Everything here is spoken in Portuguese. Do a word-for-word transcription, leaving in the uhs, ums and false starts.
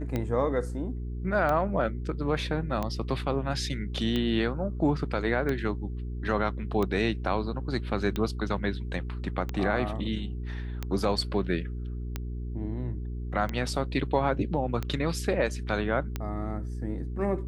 quem joga assim? Não, mano, não tô debochando não. Só tô falando assim que eu não curto, tá ligado? Eu jogo jogar com poder e tal. Eu não consigo fazer duas coisas ao mesmo tempo. Tipo, atirar Ah, e, e usar os poderes. hum, Pra mim é só tiro, porrada e bomba. Que nem o C S, tá ligado? ah, sim. Pronto.